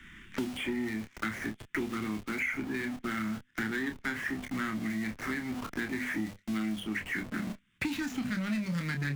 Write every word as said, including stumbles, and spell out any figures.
توچه بسیج دو برابر شده و برای بسیج مأموریت‌های مختلفی منظور کردم. پیش از سخنان محمد